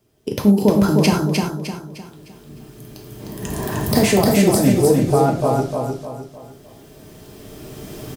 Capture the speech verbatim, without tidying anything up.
通货膨胀。但是但是